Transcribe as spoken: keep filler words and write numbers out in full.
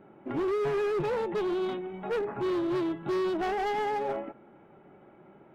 जिंदगी उसी की है।